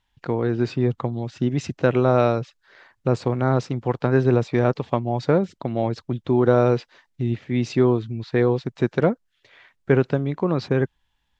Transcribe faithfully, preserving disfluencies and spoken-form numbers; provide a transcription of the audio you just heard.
como es decir, como sí visitar las, las zonas importantes de la ciudad o famosas, como esculturas, edificios, museos, etcétera, pero también conocer